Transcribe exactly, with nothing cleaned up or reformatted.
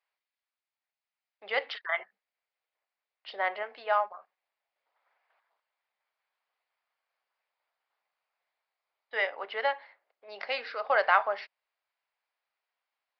你觉得指南指南针必要吗？对，我觉得你可以说，或者打火石。